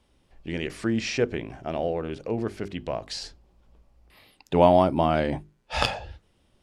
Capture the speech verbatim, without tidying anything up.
You're going to get free shipping on all orders over fifty bucks. Do I want my